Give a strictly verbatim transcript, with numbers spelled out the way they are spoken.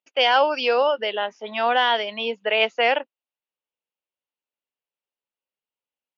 Este audio de la señora Denise Dresser